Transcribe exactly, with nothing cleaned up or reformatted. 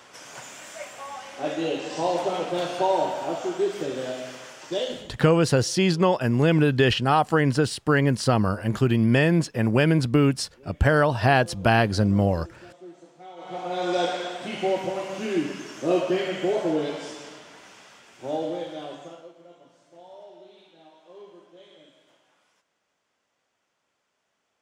I did. Paul was trying to pass ball. I sure did say that. Tecovas has seasonal and limited edition offerings this spring and summer, including men's and women's boots, apparel, hats, bags, and more. Coming out of that T four point two of David Borkowitz. Paul Wynn now trying to open up a small lead now over Damon.